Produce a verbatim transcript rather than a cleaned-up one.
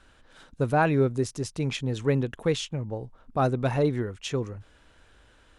The value of this distinction is rendered questionable by the behavior of children.